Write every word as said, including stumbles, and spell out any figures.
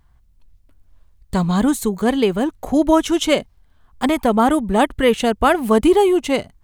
તમારું sugar level ખૂબ ઓછું છે અને તમારું બ્લડ પ્રેશર પણ વધી રહ્યું છે.